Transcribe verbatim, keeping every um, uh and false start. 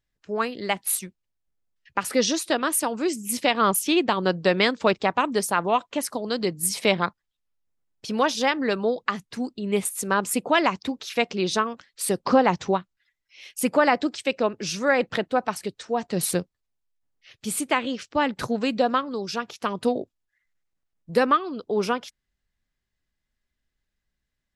point là-dessus. Parce que justement, si on veut se différencier dans notre domaine, il faut être capable de savoir qu'est-ce qu'on a de différent. Puis moi, j'aime le mot atout inestimable. C'est quoi l'atout qui fait que les gens se collent à toi? C'est quoi l'atout qui fait comme je veux être près de toi parce que toi, tu as ça? Puis si tu n'arrives pas à le trouver, demande aux gens qui t'entourent. Demande aux gens qui